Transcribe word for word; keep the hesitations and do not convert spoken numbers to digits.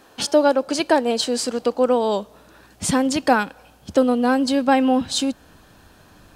人がろくじかん練習するところをさんじかん人の何十倍も集中